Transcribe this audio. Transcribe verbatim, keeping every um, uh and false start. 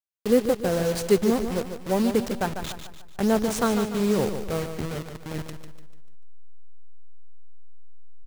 The little fellows did not look one bit abashed. Another sign of New York, Dorothy noted.